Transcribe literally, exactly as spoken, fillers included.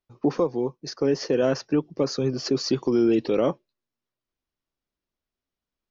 Por favor, esclarecerá as preocupações do seu círculo eleitoral?